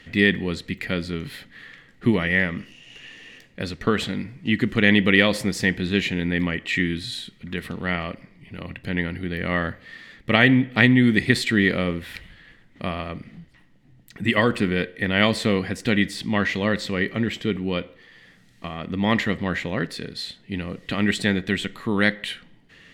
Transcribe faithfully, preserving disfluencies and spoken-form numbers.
did was because of who I am as a person. You could put anybody else in the same position and they might choose a different route, you know, depending on who they are. But I, I knew the history of um, the art of it, and I also had studied martial arts, so I understood what uh, the mantra of martial arts is, you know, to understand that there's a correct